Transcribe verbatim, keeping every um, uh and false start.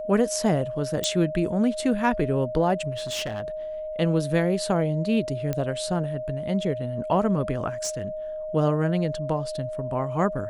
What it said was that she would be only too happy to oblige Missus Shadd, and was very sorry indeed to hear that her son had been injured in an automobile accident while running into Boston from Bar Harbor.